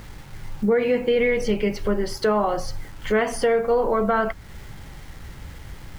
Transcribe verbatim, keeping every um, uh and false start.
Were your theater tickets for the stalls, dress circle, or balcony?